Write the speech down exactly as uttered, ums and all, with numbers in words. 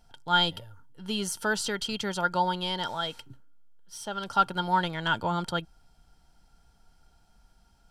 Like, yeah. these first-year teachers are going in at, like, seven o'clock in the morning or not going home till, like,